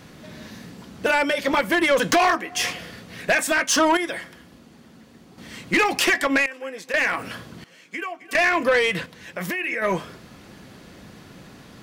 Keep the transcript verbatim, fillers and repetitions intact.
that I'm making my videos are garbage. That's not true either. You don't kick a man when he's down. You don't downgrade a video